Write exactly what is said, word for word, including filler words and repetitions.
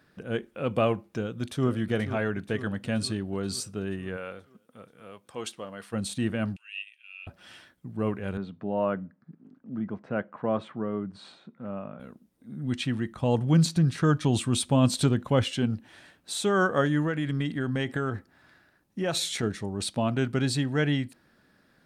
uh, about uh, the two of you getting hired at Baker McKenzie was the uh, uh, post by my friend Steve Embry, uh, wrote at his blog, Legal Tech Crossroads, uh, which he recalled Winston Churchill's response to the question, "Sir, are you ready to meet your maker?" "Yes," Churchill responded, "but is he ready